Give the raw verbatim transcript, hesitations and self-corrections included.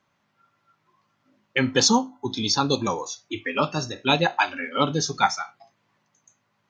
Empezó utilizando globos y pelotas de playa alrededor de su casa.